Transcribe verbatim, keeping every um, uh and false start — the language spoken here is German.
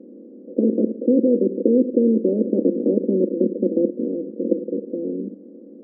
Von Oktober bis Ostern sollte ein Auto mit Lichterketten ausgerüstet sein.